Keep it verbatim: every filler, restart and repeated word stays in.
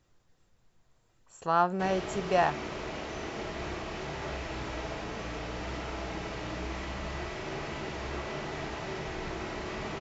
славная тебя